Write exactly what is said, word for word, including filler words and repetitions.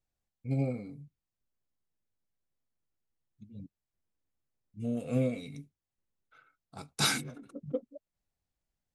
うん。うん。もう、うん。あった。